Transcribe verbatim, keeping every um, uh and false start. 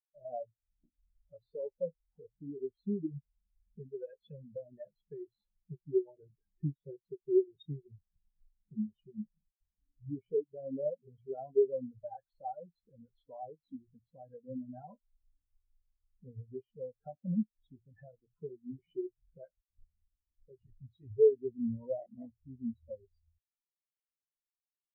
add a sofa or theater seating into that same dinette space if you wanted two sets of theater seating in this room. The U-shaped dinette is rounded on the back sides and it slides, so you can slide it in and out. There's additional accompany, so you can have the full U-shaped effect. As you can see here, giving you a lot more seating space.